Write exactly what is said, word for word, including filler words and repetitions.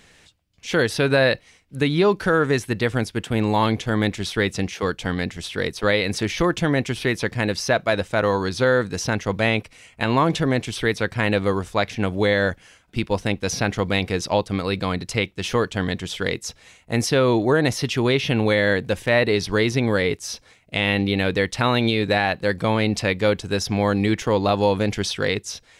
Sure. So the the yield curve is the difference between long-term interest rates and short-term interest rates, right? And so short-term interest rates are kind of set by the Federal Reserve, the central bank, and long-term interest rates are kind of a reflection of where people think the central bank is ultimately going to take the short-term interest rates. And so we're in a situation where the Fed is raising rates and, you know, they're telling you that they're going to go to this more neutral level of interest rates.